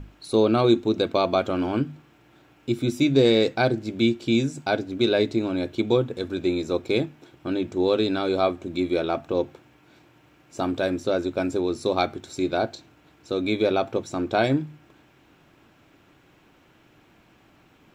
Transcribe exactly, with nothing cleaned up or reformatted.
So now we put the power button on. If you see the R G B keys, R G B lighting on your keyboard, everything is okay. No need to worry. Now you have to give your laptop some time. So as you can see, I was so happy to see that. So give your laptop some time.